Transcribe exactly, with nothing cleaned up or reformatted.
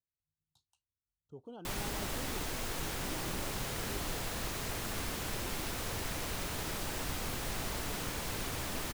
To kuna nan